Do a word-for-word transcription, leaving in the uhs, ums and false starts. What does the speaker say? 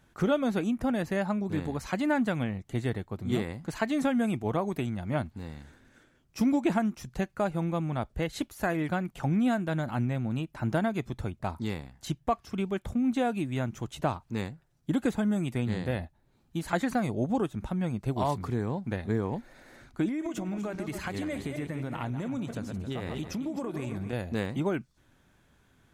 그러면서 인터넷에 한국일보가 네. 사진 한 장을 게재를 했거든요. 예. 그 사진 설명이 뭐라고 돼 있냐면 네. 중국의 한 주택가 현관문 앞에 십사 일간 격리한다는 안내문이 단단하게 붙어 있다. 예. 집 밖 출입을 통제하기 위한 조치다. 네. 이렇게 설명이 돼 있는데 네. 이 사실상의 오보로 지금 판명이 되고 아, 있습니다. 아, 그래요? 네. 왜요? 그 일부 전문가들이 사진에 예. 게재된 건 안내문이 있지 않습니까? 예. 이 중국어로 돼 있는데 네. 이걸